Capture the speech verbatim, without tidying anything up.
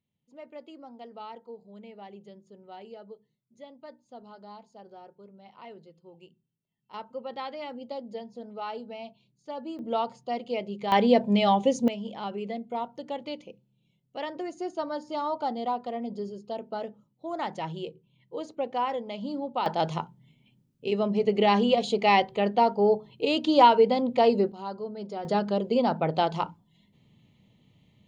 इसमें प्रति मंगलवार को होने वाली जन सुनवाई अब जनपद सभागार सरदारपुर में आयोजित होगी। आपको बता दें, अभी तक जन सुनवाई में सभी ब्लॉक स्तर के अधिकारी अपने ऑफिस में ही आवेदन प्राप्त करते थे, परंतु इससे समस्याओं का निराकरण जिस स्तर पर होना चाहिए उस प्रकार नहीं हो पाता था एवं हितग्राही या शिकायतकर्ता को एक ही आवेदन कई विभागों में जा जाकर देना पड़ता था।